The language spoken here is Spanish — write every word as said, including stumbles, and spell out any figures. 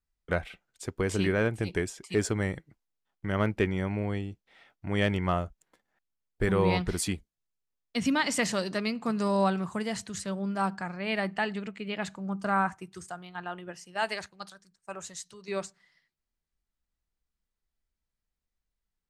lograr, se puede salir Sí, adelante, sí, entonces sí. eso me, me ha mantenido muy, muy animado. Muy Pero, bien. pero sí, Encima es eso, también cuando a lo mejor ya es tu segunda carrera y tal, yo creo que llegas con otra actitud también a la universidad, llegas con otra actitud a los estudios.